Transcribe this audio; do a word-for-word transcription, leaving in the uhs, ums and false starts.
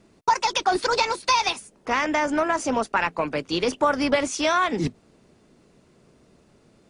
Porque el que construyan ustedes. Candace, no lo hacemos para competir, es por diversión. Y...